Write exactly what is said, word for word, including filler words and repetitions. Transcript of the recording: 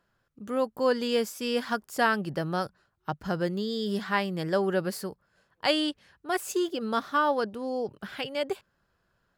Broccoli ꯑꯁꯤ ꯍꯛꯆꯥꯡꯒꯤꯗꯃꯛ ꯑꯐꯕꯅꯤ ꯍꯥꯏꯅ ꯂꯧꯔꯕꯁꯨ ꯑꯩ ꯃꯁꯤꯒꯤ ꯃꯍꯥꯎ ꯑꯗꯨ ꯍꯩꯅꯗꯦ꯫